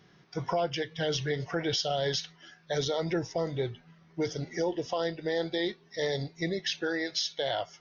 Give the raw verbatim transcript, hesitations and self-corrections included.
The project has been criticized as underfunded, with an ill-defined mandate and inexperienced staff.